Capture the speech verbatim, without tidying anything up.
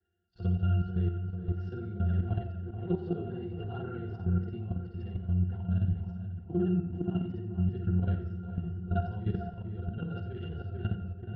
Sometimes they play silly fights, but also they collaborate as a team up to take on common enemies, or fight in different ways, less obvious, obvious, no less vicious,